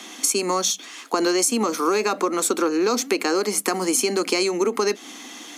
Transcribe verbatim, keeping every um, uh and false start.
Decimos, cuando decimos ruega por nosotros los pecadores, estamos diciendo que hay un grupo de